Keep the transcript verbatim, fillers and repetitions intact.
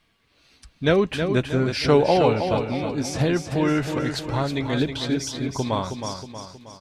Note, Note that the Show All button is helpful for expanding ellipses in commands.